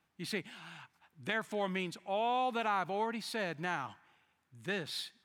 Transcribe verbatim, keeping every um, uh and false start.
You see, therefore means all that I've already said. Now, this